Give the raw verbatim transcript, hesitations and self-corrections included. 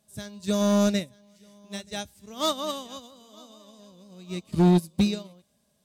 سنجان نجف را یک روز بیا